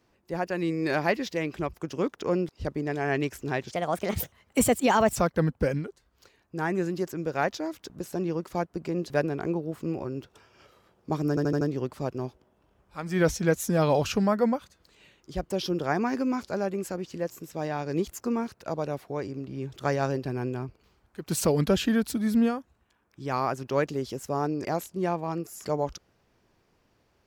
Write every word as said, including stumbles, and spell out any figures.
Der hat dann den Haltestellenknopf gedrückt und ich habe ihn dann an der nächsten Haltestelle rausgelassen. Ist jetzt Ihr Arbeitstag damit beendet? Nein, wir sind jetzt in Bereitschaft. Bis dann die Rückfahrt beginnt, werden dann angerufen und machen dann, dann die Rückfahrt noch. Haben Sie das die letzten Jahre auch schon mal gemacht? Ich habe das schon dreimal gemacht, allerdings habe ich die letzten zwei Jahre nichts gemacht, aber davor eben die drei Jahre hintereinander. Gibt es da Unterschiede zu diesem Jahr? Ja, also deutlich. Es waren, im ersten Jahr waren es, glaube ich, auch